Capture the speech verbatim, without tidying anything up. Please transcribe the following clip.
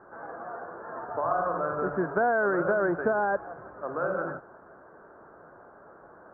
This is very, very sad. eleven.